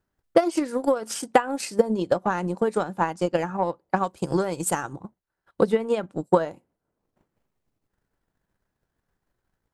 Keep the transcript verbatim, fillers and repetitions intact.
但是如果是当时的你的话，你会转发这个，然后然后评论一下吗？我觉得你也不会。